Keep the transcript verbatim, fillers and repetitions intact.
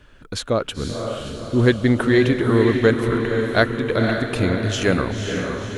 a Scotchman, who had been created Earl of Brentford, acted under the king as general.